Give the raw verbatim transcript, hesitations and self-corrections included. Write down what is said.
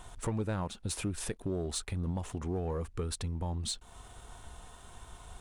From without, as through thick walls, came the muffled roar of bursting bombs.